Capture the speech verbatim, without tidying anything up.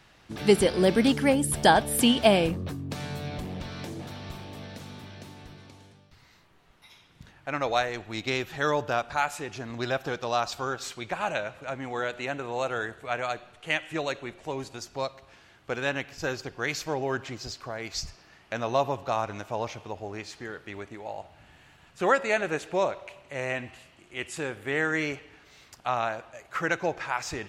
Visit liberty grace dot c a. I don't know why we gave Harold that passage and we left out the last verse. We gotta. I mean, we're at the end of the letter. I, I can't feel like we've closed this book. But then it says, the grace of our Lord Jesus Christ and the love of God and the fellowship of the Holy Spirit be with you all. So we're at the end of this book, and it's a very uh, critical passage